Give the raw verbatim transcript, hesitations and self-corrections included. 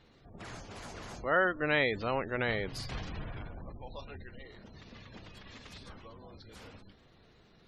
Where are grenades? I want grenades. I have a lot of grenades.